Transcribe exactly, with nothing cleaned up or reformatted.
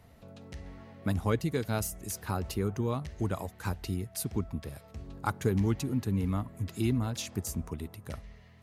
Mein heutiger Gast ist Karl Theodor oder auch K T zu Guttenberg, aktuell Multiunternehmer und ehemals Spitzenpolitiker.